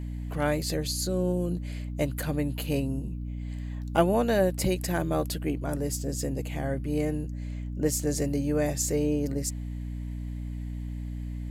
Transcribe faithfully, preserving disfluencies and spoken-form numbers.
Christ, our soon and coming King. I want to take time out to greet my listeners in the Caribbean, listeners in the U S A, listeners